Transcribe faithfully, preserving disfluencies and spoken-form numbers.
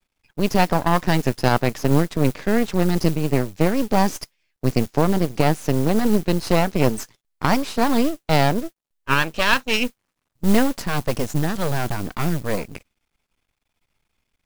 We tackle all kinds of topics and work to encourage women to be their very best with informative guests and women who've been champions. I'm Shelley, and I'm Kathy. No topic is not allowed on our rig.